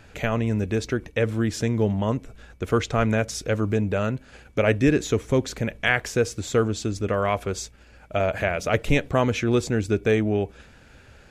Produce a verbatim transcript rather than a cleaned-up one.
county in the district every single month, the first time that's ever been done. But I did it so folks can access the services that our office uh, has. I can't promise your listeners that they will